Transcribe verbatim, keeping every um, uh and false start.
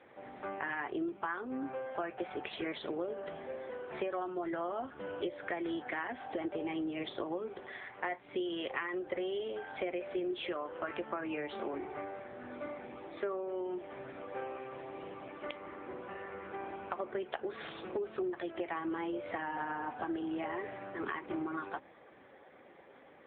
uh, Impang, forty-six years old. Si Romulo Iscaligas, twenty-nine years old. At si Andre Cerecincio, forty-four years old. So, ako po'y taus-pusong nakikiramay sa pamilya ng ating mga kapatid.